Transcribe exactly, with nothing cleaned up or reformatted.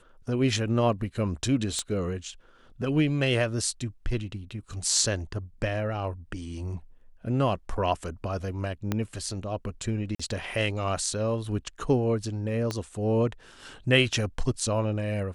that we should not become too discouraged, that we may have the stupidity to consent to bear our being, and not profit by the magnificent opportunities to hang ourselves which cords and nails afford. Nature puts on an air of